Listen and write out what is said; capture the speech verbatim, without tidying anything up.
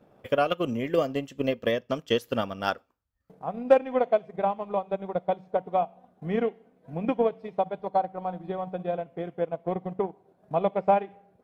ఎకరాలకు నీళ్లు అందించుకునే ప్రయత్నం చేస్తున్నామన్నారు. అందరినీ కూడా కలిసి గ్రామంలో అందరినీ కూడా కలిసి కట్టుగా మీరు ముందుకు వచ్చి సభ్యత్వ కార్యక్రమాన్ని విజయవంతం చేయాలని పేరు పేరున కోరుకుంటూ మళ్ళొకసారి